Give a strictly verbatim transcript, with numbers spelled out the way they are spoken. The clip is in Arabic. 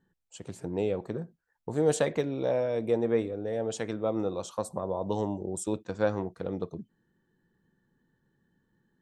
مشاكل فنية وكده، وفي مشاكل جانبية، اللي هي مشاكل بقى من الأشخاص مع بعضهم وسوء التفاهم والكلام ده كله.